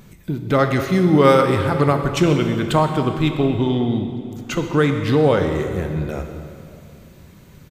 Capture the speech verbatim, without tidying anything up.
Doug, if you uh, have an opportunity to talk to the people who took great joy in uh,